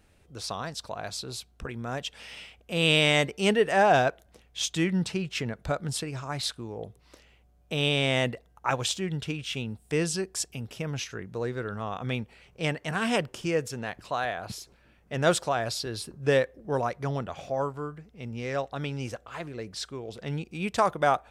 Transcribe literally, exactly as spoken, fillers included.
the science classes pretty much, and ended up student teaching at Putman City High School. And I was student teaching physics and chemistry, believe it or not. I mean, and, and I had kids in that class, in those classes, that were like going to Harvard and Yale. I mean, these Ivy League schools. And you, you talk about